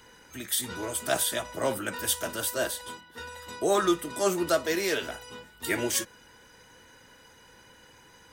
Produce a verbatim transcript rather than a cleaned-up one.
πλήξει μπροστά σε απρόβλεπτες καταστάσεις, όλου του κόσμου τα περίεργα και μουσικά.